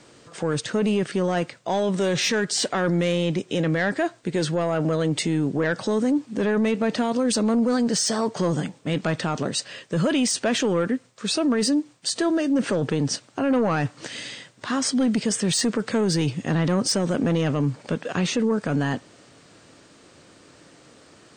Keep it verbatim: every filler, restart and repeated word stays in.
Forest hoodie, if you like. All of the shirts are made in America because while I'm willing to wear clothing that are made by toddlers, I'm unwilling to sell clothing made by toddlers. The hoodie, special ordered, for some reason, still made in the Philippines. I don't know why. Possibly because they're super cozy and I don't sell that many of them, but I should work on that.